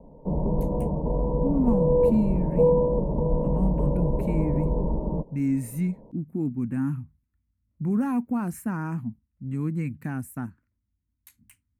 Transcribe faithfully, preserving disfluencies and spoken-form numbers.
Ụlọ nke iri n'ọnọdụ nke iri n'ezi ukwu obodo ahụ. Buru akwa asaa ahụ nye onye nke asaa.